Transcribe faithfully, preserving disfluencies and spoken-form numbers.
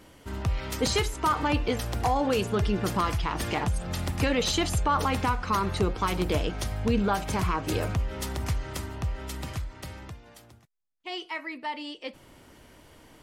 The Shift Spotlight is always looking for podcast guests. Go to shift spotlight dot com to apply today. We'd love to have you. Hey, everybody. It's